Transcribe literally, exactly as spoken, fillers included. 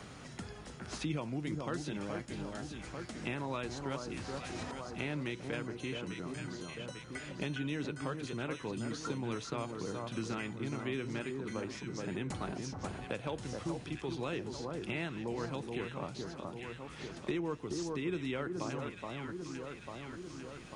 See how moving parts interact, analyze stresses, and make fabrication drawings. Engineers at Parcus Medical use similar software to design innovative medical devices and implants that help improve people's lives and lower healthcare costs. They work with state-of-the-art biomechanics.